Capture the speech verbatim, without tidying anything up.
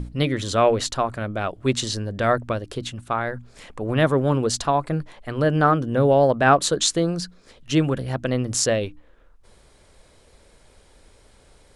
Niggers is always talking about witches in the dark by the kitchen fire, but whenever one was talking and letting on to know all about such things, Jim would happen in and say,